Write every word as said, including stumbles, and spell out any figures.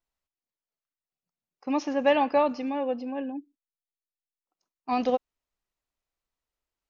Comment ça s'appelle encore? Dis-moi, redis-moi le nom. Andro...